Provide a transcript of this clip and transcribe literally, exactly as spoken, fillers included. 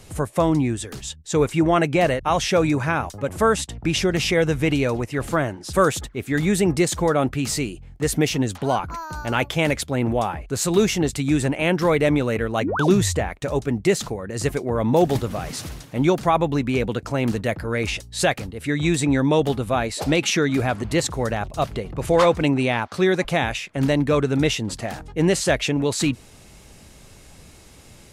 for phone users. So if you want to get it, I'll show you how. But first, be sure to share the video with your friends. First, if you're using Discord on P C, this mission is blocked, and I can't explain why. The solution is to use an Android emulator like BlueStack to open Discord as if it were a mobile device, and you'll probably be able to claim the decoration. Second, if you're using your mobile device, make sure you have the Discord app update. Before opening the app, clear the cache, and then go to the Missions tab. In this section, we'll see